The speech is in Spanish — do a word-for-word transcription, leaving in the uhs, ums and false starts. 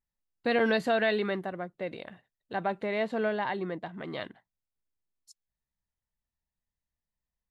Pero no es sobre alimentar bacterias. Las bacterias solo las alimentas mañana.